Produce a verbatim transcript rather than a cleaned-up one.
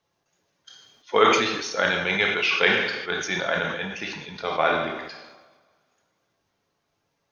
Folglich ist eine Menge beschränkt, wenn sie in einem endlichen Intervall liegt.